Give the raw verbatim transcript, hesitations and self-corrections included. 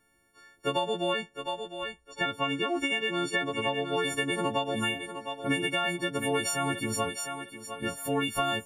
The bubble boy, the bubble boy, it's kind of funny. The old Andy Lou said, but the bubble boy is the new bubble man. I mean, the guy who did the voice sounded like he was like, sounded like he was like, you know, forty-five.